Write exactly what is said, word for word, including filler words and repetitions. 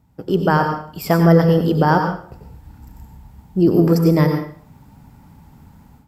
ibab, isang malaking ibab, iubos din natin.